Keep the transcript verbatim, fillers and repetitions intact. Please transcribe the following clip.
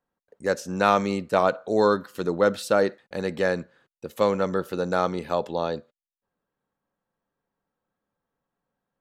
That's nami dot org for the website. And again, the phone number for the NAMI helpline